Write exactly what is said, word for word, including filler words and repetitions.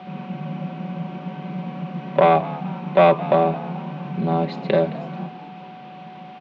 Па, папа, Настя.